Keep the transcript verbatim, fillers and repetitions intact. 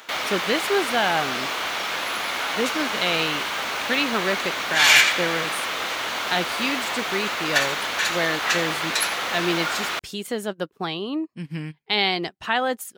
So this was um this was a pretty horrific crash. There was a huge debris field where there's, I mean, it's just pieces of the plane, mm-hmm. and pilots